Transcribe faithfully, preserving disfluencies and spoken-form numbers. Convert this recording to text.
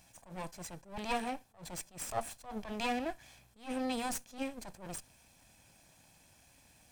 इसको भी अच्छे से धो लिया है और जो इसकी सॉफ्ट सॉफ्ट डंडियाँ है ना, ये हमने यूज़ की है जो थोड़ी सी